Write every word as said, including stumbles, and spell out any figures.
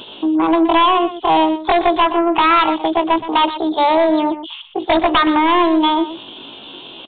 uma lembrança, seja de algum lugar, seja da cidade que veio, seja da mãe, né?